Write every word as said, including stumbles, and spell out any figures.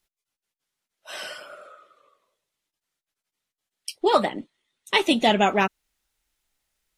Well then, I think that about wraps